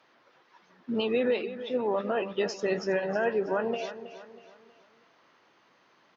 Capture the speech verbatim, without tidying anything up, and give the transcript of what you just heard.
nibibe iby ubuntu iryo sezerano ribone